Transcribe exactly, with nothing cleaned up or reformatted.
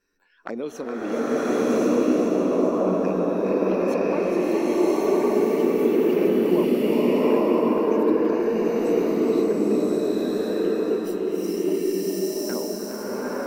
I know some of the younger